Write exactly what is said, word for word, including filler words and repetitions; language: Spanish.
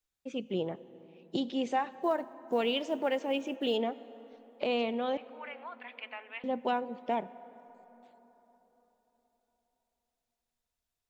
disciplina. Y quizás por, por irse por esa disciplina, eh, no descubren otras que tal vez le puedan gustar.